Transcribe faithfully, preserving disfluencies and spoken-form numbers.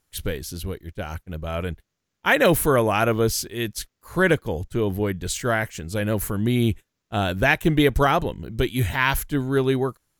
space is what you're talking about. And I know for a lot of us, it's critical to avoid distractions. I know for me, uh, that can be a problem, but you have to really work